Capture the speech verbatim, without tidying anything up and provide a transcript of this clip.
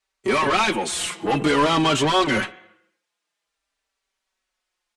Your rivals won't be around much longer.